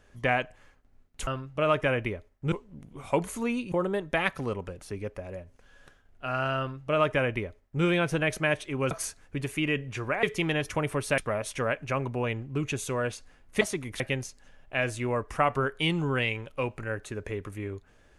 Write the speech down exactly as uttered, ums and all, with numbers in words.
that. Um, but I like that idea. Hopefully, tournament back a little bit so you get that in. Um, but I like that idea. Moving on to the next match, it was who defeated Giraffe fifteen minutes, twenty-four seconds express, Jungle Boy and Luchasaurus, fifty seconds as your proper in-ring opener to the pay-per-view.